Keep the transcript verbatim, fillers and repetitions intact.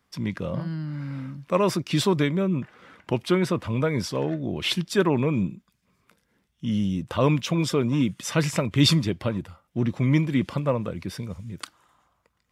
습니까? 음. 따라서 기소되면 법정에서 당당히 싸우고 실제로는 이 다음 총선이 사실상 배심 재판이다. 우리 국민들이 판단한다 이렇게 생각합니다.